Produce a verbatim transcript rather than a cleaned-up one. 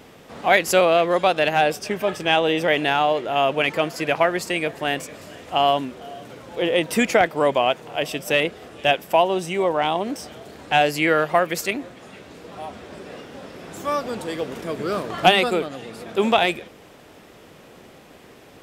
All right, so a robot that has two functionalities right now uh, when it comes to the harvesting of plants. Um, a two-track robot, I should say, that follows you around as you're harvesting. 수학은 저희가 못 하고요. 아니 그 음반